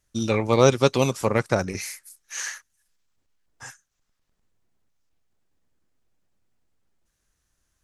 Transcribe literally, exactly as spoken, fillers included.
رمضان اللي فات وانا اتفرجت عليه.